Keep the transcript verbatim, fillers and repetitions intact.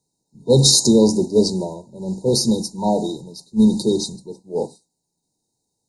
Butch steals the gizmo and impersonates Marty in his communications with Wolf.